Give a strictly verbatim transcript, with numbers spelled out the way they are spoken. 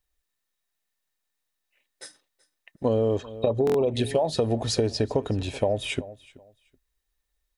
Euh, ça vaut la différence, ça vaut que c'est c'est quoi comme différence? Je sais-